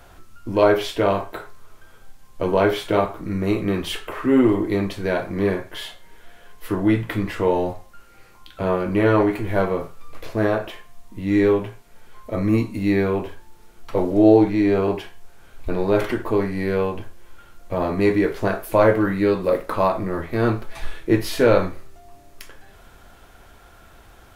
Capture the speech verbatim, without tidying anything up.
livestock, a livestock maintenance crew into that mix for weed control, uh, now we can have a plant yield, a meat yield, a wool yield, an electrical yield, uh, maybe a plant fiber yield like cotton or hemp. It's um,